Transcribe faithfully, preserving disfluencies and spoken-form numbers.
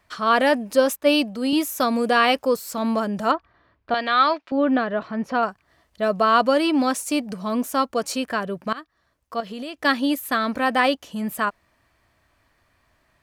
भारत जस्तै दुई समुदायको सम्बन्ध तनावपूर्ण रहन्छ र बाबरी मस्जिद ध्वंसपछिका रूपमा कहिलेकाहीँ साम्प्रदायिक हिंसा